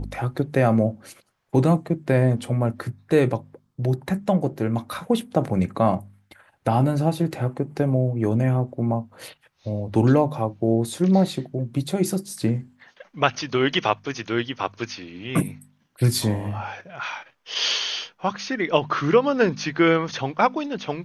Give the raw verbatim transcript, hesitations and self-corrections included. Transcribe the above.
대학교 때야 뭐, 고등학교 때 정말 그때 막 못했던 것들 막 하고 싶다 보니까 나는 사실 대학교 때 뭐 연애하고 막 어, 놀러 가고 술 마시고 미쳐 있었지. 맞지, 놀기 바쁘지, 놀기 바쁘지. 어, 그지. 아, 아, 확실히, 어, 그러면은 지금 정, 하고 있는 정,